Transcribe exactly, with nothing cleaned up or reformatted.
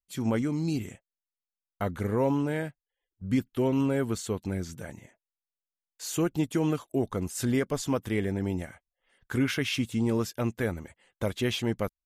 в моем мире. Огромное бетонное высотное здание. Сотни темных окон слепо смотрели на меня. Крыша щетинилась антеннами, торчащими под